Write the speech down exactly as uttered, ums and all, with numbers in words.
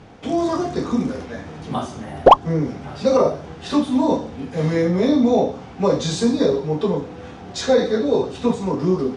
遠ざかってくんだよね。きますね。うん。だから一つの エムエムエー もまあ実践には最も近いけど一つのルール